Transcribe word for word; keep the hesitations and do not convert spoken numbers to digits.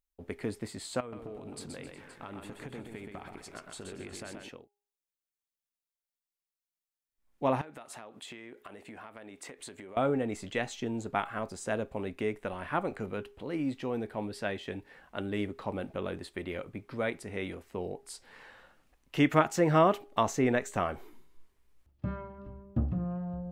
because this is so important to me, and for cutting feedback it's absolutely essential. Well, I hope that's helped you, and if you have any tips of your own, any suggestions about how to set up on a gig that I haven't covered, please join the conversation and leave a comment below this video. It would be great to hear your thoughts. Keep practicing hard. I'll see you next time.